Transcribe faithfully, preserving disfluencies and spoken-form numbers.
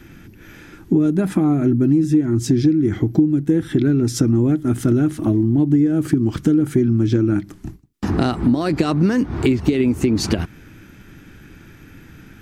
ودفع البنيزي عن سجل حكومته خلال السنوات الثلاث الماضية في مختلف المجالات. Uh, my government is getting things done.